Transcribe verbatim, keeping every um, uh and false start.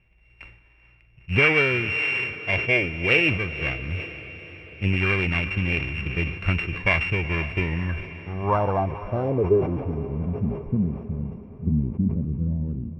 There was a whole wave of them in the early nineteen eighties, the big country crossover boom, right around the time of everything.